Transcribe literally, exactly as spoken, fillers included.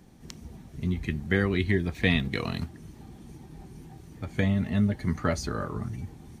and you could barely hear the fan going. The fan and the compressor are running.